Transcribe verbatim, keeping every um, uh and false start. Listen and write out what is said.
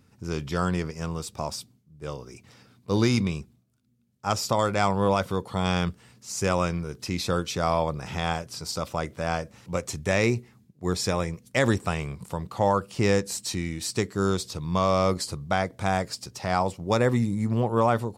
is a journey of endless possibility. Believe me, I started out in Real Life, Real Crime selling the T-shirts, y'all, and the hats and stuff like that. But today, we're selling everything from car kits to stickers to mugs to backpacks to towels, whatever you, you want Real Life, Real